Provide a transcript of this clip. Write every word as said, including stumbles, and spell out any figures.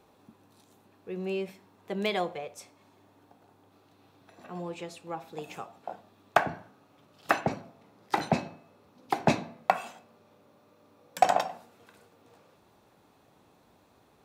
remove the middle bit, and we'll just roughly chop.